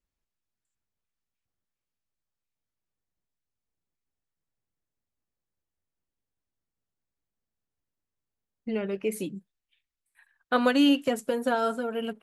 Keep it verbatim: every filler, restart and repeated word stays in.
Claro que sí. Amor, ¿y qué has pensado sobre lo